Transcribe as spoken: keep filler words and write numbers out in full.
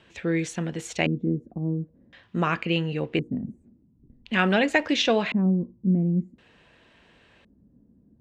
through some of the stages of marketing your business. Now, I'm not exactly sure how many